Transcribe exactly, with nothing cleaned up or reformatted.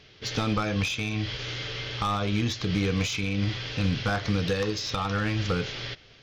It's done by a machine. I uh, used to be a machine in back in the days, soldering, but